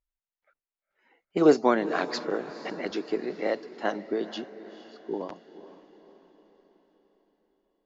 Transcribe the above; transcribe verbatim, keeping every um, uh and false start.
He was born in Oxford and educated at Tonbridge School.